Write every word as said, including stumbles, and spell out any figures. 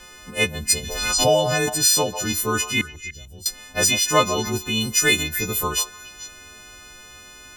In Edmonton, Paul had his sultry first year with the Devils as he struggled with being traded for the first